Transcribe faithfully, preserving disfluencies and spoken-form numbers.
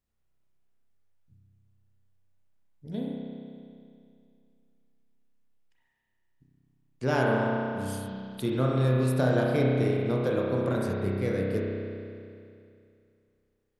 Eh, Claro, pues, si no le gusta a la gente y no te lo compran, se te queda. ¿Y qué?